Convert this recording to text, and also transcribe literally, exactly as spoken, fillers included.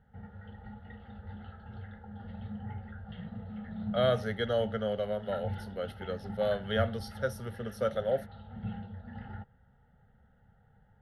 Ah, See, genau, genau, da waren wir auch zum Beispiel. Da sind wir, wir haben das Festival für eine Zeit lang auf.